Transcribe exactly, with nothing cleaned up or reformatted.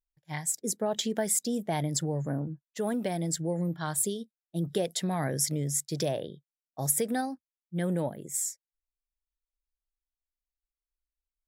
The podcast is brought to you by Steve Bannon's War Room. Join Bannon's War Room posse and get tomorrow's news today. All signal, no noise.